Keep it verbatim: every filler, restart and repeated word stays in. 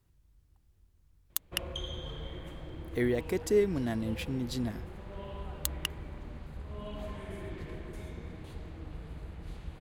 Ewia ketee mu na nantwi no gyina.